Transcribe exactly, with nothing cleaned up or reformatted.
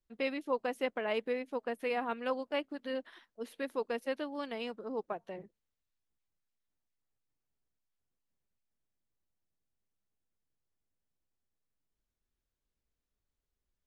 पे भी फोकस है, पढ़ाई पे भी फोकस है, या हम लोगों का ही खुद उस पे फोकस है, तो वो नहीं हो, हो पाता है।